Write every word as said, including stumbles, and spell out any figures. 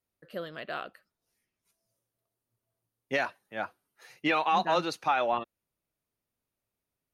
killing my dog. Yeah, yeah. You know, I'll, I'll just pile on.